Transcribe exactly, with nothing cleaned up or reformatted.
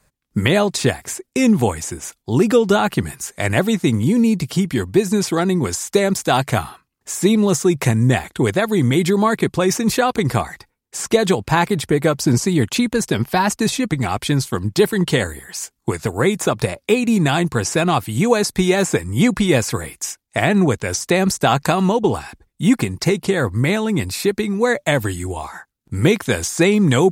Mail checks, invoices, legal documents, and everything you need to keep your business running with Stamps dot com. Seamlessly connect with every major marketplace and shopping cart. Schedule package pickups and see your cheapest and fastest shipping options from different carriers, with rates up to eighty-nine percent off U S P S and U P S rates. And with the Stamps dot com mobile app, you can take care of mailing and shipping wherever you are. Make the same no